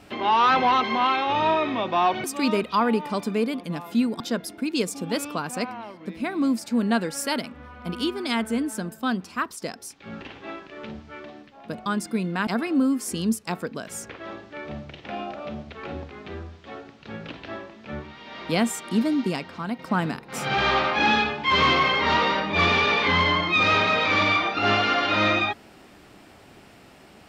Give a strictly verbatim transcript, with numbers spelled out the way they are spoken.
I want my arm about history they'd already cultivated in a few matchups previous to this classic, the pair moves to another setting and even adds in some fun tap steps. But on-screen match, every move seems effortless. Yes, even the iconic climax.